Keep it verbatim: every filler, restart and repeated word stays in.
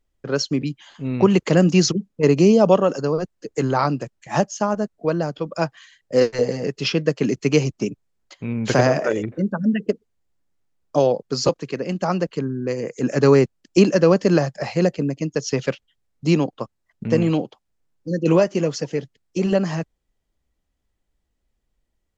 الرسم بيه. امم كل الكلام دي ظروف خارجيه بره الادوات اللي عندك، هتساعدك ولا هتبقى آه، تشدك الاتجاه التاني. أمم، ده كلام سليم. فانت عندك اه بالظبط كده، انت عندك ال- الادوات. ايه الادوات اللي هتأهلك انك انت تسافر؟ دي نقطة. تاني امم نقطة، انا دلوقتي لو سافرت ايه اللي انا